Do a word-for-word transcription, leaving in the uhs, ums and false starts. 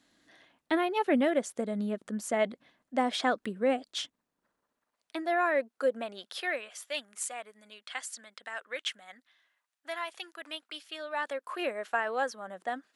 And I never noticed that any of them said, "Thou shalt be rich." And there are a good many curious things said in the New Testament about rich men that I think would make me feel rather queer if I was one of them.